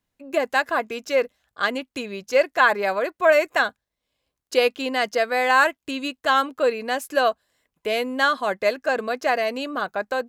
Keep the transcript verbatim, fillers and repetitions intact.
घेतां खाटीचेर आनी टीव्हीचेर कार्यावळी पळयतां. चॅक इनाच्या वेळार टीव्ही काम करिनासलो तेन्ना हॉटेल कर्मचाऱ्यांनी म्हाका तो